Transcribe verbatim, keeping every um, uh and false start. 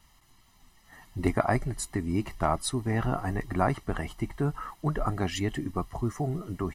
Der geeignetste Weg dazu wäre eine gleichberechtigte und engagierte Überprüfung durch